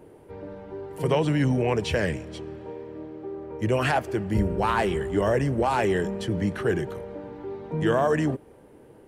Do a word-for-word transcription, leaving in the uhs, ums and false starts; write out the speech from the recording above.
For those of you who want to change, you don't have to be wired. You're already wired to be critical. You're already